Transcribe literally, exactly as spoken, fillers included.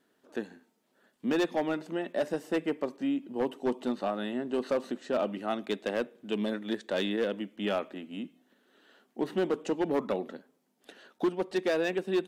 हैं। मेरे कमेंट्स में एसएससी के प्रति बहुत क्वेश्चंस आ रहे हैं। जो सर्व शिक्षा अभियान के तहत जो मेरिट लिस्ट आई है अभी पीआरटी की, उसमें बच्चों को बहुत डाउट है। कुछ बच्चे कह रहे हैं कि सर ये